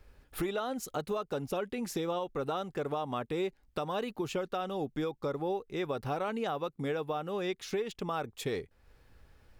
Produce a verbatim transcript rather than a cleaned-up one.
Freelance અથવા consulting સેવાઓ પ્રદાન કરવા માટે તમારી કુશળતાનો ઉપયોગ કરવો એ વધારાની આવક મેળવવાનો એક શ્રેષ્ઠ માર્ગ છે.